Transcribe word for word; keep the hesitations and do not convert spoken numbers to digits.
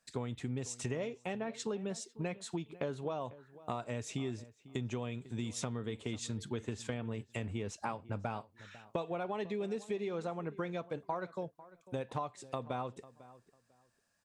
going to miss today and actually miss next week as well, uh, as he is enjoying the summer vacations with his family and he is out and about. But what I want to do in this video is I want to bring up an article that talks about